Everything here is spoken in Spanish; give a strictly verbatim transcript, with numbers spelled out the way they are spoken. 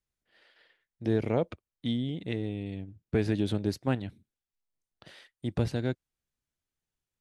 de rap y eh, pues ellos son de España. Y pasa acá,